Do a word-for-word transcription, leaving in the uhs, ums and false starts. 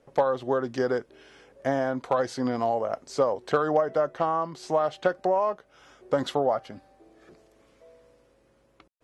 as far as where to get it and pricing and all that. So terrywhite dot com slash tech blog. Thanks for watching.